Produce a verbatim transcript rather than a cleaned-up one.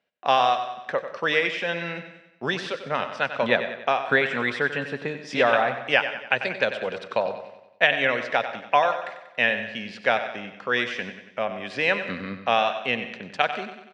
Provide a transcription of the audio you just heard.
Uh, creation research. No, it's not called. Yeah. Uh, Creation Research Institute. C R I. Yeah, yeah, I think that's what it's called. And you know, he's got the Ark, and he's got the Creation uh, Museum mm-hmm. uh, in Kentucky.